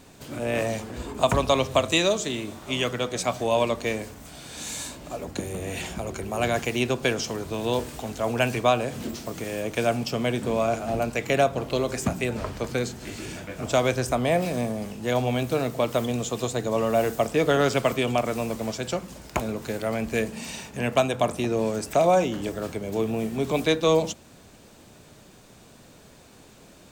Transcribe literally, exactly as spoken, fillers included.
eh, afronta los partidos y, y yo creo que se ha jugado a lo que, a lo que, a lo que el Málaga ha querido, pero sobre todo contra un gran rival, ¿eh? Porque hay que dar mucho mérito a, a la Antequera por todo lo que está haciendo. Entonces, muchas veces también eh, llega un momento en el cual también nosotros hay que valorar el partido. Creo que es el partido más redondo que hemos hecho, en lo que realmente en el plan de partido estaba, y yo creo que me voy muy, muy contento.